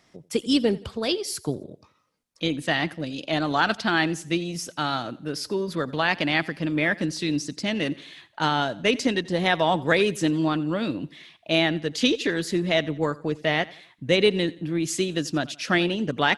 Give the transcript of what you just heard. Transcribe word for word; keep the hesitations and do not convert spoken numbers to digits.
to even play school. Exactly. And a lot of times these, uh, the schools where Black and African-American students attended, uh, they tended to have all grades in one room. And the teachers who had to work with that, they didn't receive as much training. The Black